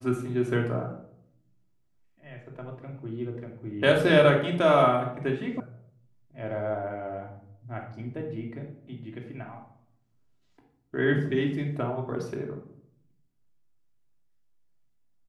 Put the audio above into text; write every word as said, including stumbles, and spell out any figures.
assim de acertar. Essa tava tranquila, tranquila. Essa era a quinta, a quinta dica? Era a quinta dica e dica final. Perfeito, então, meu parceiro.